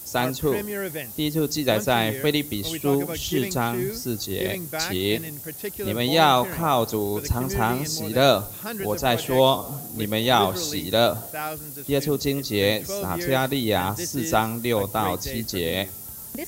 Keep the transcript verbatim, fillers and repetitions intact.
三处，第一处记载在腓立比书四章四节起，你们要靠主常常喜乐。我在说，你们要喜乐。第二处经节撒迦利亚四章六到七节。